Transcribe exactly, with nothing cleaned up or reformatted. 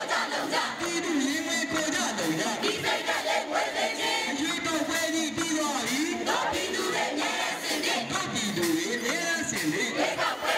ပြည်သူရင်းဝင်ခေါ်ကြတော့ကြဒီစိတ်ကလည်းဝဲသိချင်းအရွေးတော့ဝဲကြီးပြီးသွားပြီတော့ပြည်သူရဲ့ငြိမ်းစင်တဲ့တော့ပြည်သူရဲ့ငြိမ်းစင်တဲ့